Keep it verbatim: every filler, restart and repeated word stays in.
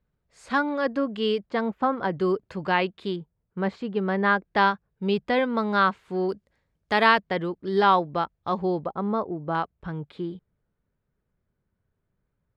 ꯁꯪ ꯑꯗꯨꯒꯤ ꯆꯪꯐꯝ ꯑꯗꯨ ꯊꯨꯒꯥꯢꯈꯤ, ꯃꯁꯤꯒꯤ ꯃꯅꯥꯛꯇ ꯃꯤꯇꯔ ꯃꯉꯥ ꯐꯨꯠ ꯇꯔꯥꯇꯔꯨꯛ ꯂꯥꯎꯕ ꯑꯍꯣꯕ ꯑꯃ ꯎꯕ ꯐꯪꯈꯤ꯫